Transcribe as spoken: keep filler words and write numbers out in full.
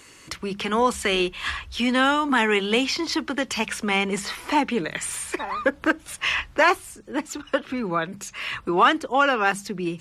We can all say, you know, my relationship with the tax man is fabulous. that's, that's that's what we want. We want all of us to be